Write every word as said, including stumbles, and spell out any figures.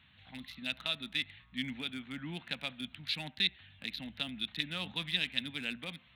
Frank Sinatra, doté d'une voix de velours capable de tout chanter avec son timbre de ténor, revient avec un nouvel album